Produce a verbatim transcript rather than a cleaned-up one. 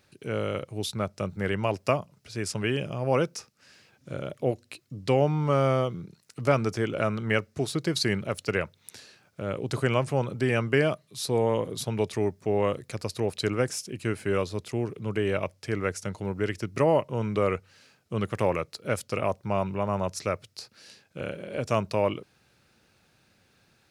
eh, hos NetEnt nere i Malta, precis som vi har varit. Eh, och de eh, vände till en mer positiv syn efter det. Eh, och till skillnad från D N B så, som då tror på katastroftillväxt i Q fyra, så tror Nordea att tillväxten kommer att bli riktigt bra under, under kvartalet efter att man bland annat släppt eh, ett antal